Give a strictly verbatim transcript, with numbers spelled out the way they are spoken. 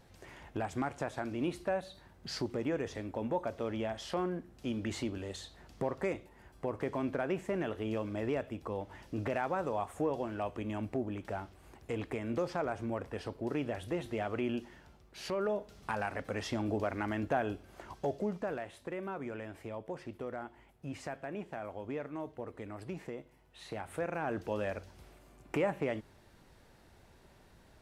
Las marchas sandinistas, superiores en convocatoria, son invisibles. ¿Por qué? Porque contradicen el guión mediático, grabado a fuego en la opinión pública, el que endosa las muertes ocurridas desde abril solo a la represión gubernamental, oculta la extrema violencia opositora y sataniza al gobierno porque nos dice se aferra al poder, que hace años